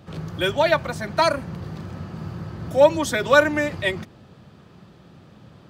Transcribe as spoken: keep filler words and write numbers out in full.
Les voy a presentar cómo se duerme en